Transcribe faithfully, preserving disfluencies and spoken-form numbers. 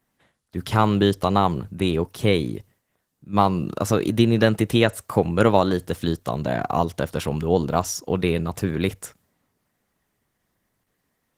Du kan byta namn, det är okej. Okay. Man, alltså, din identitet kommer att vara lite flytande allt eftersom du åldras, och det är naturligt.